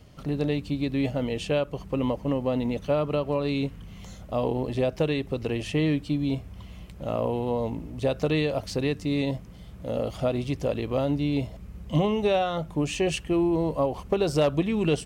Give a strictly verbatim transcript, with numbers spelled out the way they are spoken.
لیدلای کېږي دوی همیشه په خپل مخونو باندې نقاب راغوړي او زیاتره په دریشیو کې وي او زیاتره اکثریت خارجي طالبان دي. مونږ کوشش کوو او خپل زابلی ولس